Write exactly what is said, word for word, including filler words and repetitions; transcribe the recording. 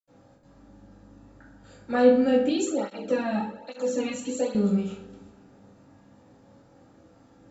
Моя любимая песня это, это Советский Союзный.